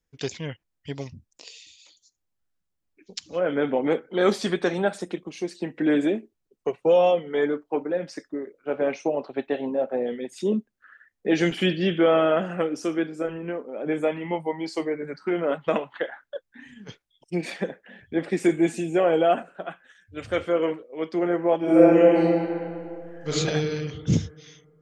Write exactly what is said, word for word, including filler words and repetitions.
peut-être mieux. Mais bon. Ouais, mais bon, mais, mais aussi vétérinaire, c'est quelque chose qui me plaisait autrefois, mais le problème, c'est que j'avais un choix entre vétérinaire et médecine. Et je me suis dit, ben, sauver des animaux, des animaux vaut mieux sauver des êtres humains. Donc, j'ai pris cette décision et là, je préfère retourner voir des animaux. Bah, c'est